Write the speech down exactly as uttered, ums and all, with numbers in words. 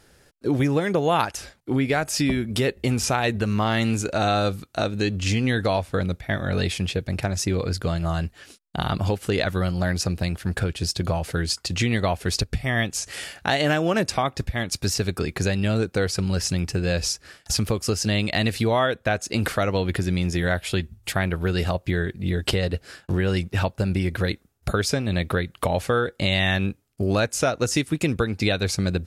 We learned a lot. We got to get inside the minds of of the junior golfer and the parent relationship and kind of see what was going on. Um, hopefully everyone learned something from coaches to golfers to junior golfers to parents. Uh, and I want to talk to parents specifically because I know that there are some listening to this, some folks listening. And if you are, that's incredible because it means that you're actually trying to really help your your kid, really help them be a great person and a great golfer. And let's uh, let's see if we can bring together some of the